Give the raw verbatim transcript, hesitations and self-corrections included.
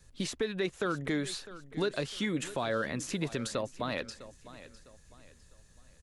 He spitted a third goose, lit a huge fire, and seated himself by it.